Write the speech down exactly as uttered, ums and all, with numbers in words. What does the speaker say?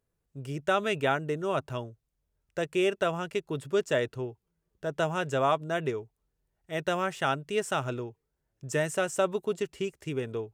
गीता में ज्ञान ॾिनो अथऊं त केरु तव्हां खे कुझु बि चए थो त तव्हां जवाब न ॾियो ऐं तव्हां शांतीअ सां हलो जंहिं सां सभु कुझु ठीक थी वेंदो।